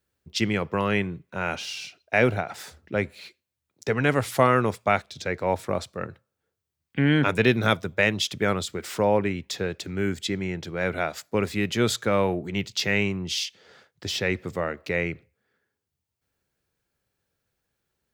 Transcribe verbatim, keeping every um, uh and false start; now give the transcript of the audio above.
Jimmy O'Brien at out half. Like, they were never far enough back to take off Ross Byrne. Mm. And they didn't have the bench, to be honest, with Frawley to, to move Jimmy into out half. But if you just go, we need to change the shape of our game.